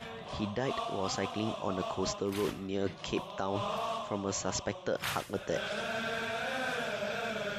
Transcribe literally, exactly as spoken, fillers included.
He died while cycling on a coastal road near Cape Town from a suspected heart attack.